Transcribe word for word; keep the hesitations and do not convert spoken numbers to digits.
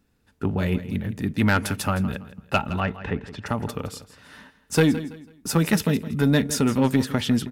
the way, you know, the, the amount of time that that light takes to travel to us. So, so I guess my, the next sort of obvious question is,